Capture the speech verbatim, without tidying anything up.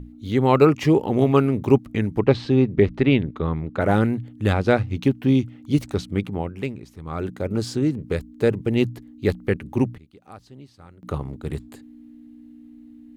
یہِ ماڈل چھُ عموٗمَن گروپ ان پٹَس سۭتۍ بہتریٖن کٲم کران، لہذا ہٮ۪کِو تُہۍ یِتھۍ قٕسمٕک ماڈلنگ استعمال کرنہٕ سۭتۍ بہتر بٔنِتھ یَتھ پٮ۪ٹھ گروپ ہٮ۪کہِ آسٲنی سان کٲم کٔرِتھ۔